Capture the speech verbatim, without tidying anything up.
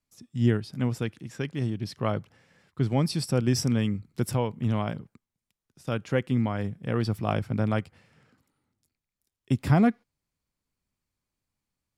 years. And it was like exactly how you described. Because once you start listening, that's how, you know, I started tracking my areas of life. And then like, it kind of